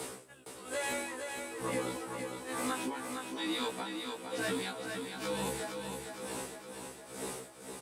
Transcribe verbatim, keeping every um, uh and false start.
medio, medio, medio,